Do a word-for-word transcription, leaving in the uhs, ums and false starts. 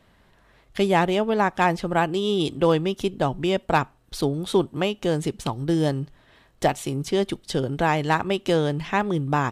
ขยายระยะเวลาการชำระหนี้โดยไม่คิดดอกเบี้ยปรับสูงสุดไม่เกินสิบสองเดือนจัดสินเชื่อฉุกเฉินรายละไม่เกิน ห้าหมื่น บาท